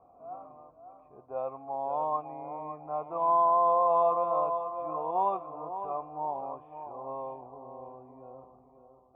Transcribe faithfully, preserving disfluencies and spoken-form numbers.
که درمانی ندارد جز تماشایت.